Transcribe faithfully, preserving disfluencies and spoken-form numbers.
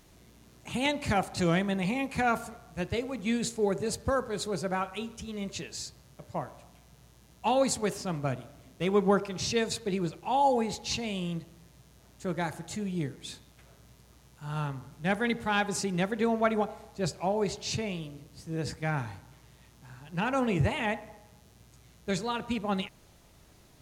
handcuffed to him, and the handcuff that they would use for this purpose was about eighteen inches apart. Always with somebody. They would work in shifts, but he was always chained to a guy for two years. Um, never any privacy, never doing what he wanted, just always chained to this guy. Uh, not only that, there's a lot of people on the